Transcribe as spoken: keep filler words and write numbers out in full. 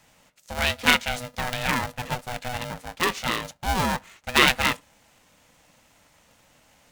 three catches and thirty yards, but hopefully turn them for touchdowns. Or the guy could have